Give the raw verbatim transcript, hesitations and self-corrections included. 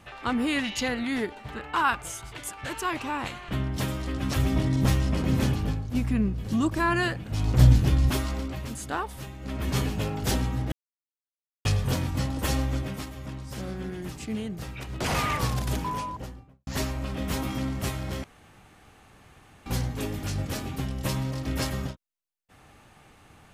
I'm here to tell you that art's, it's, it's okay. You can look at it and stuff. So tune in.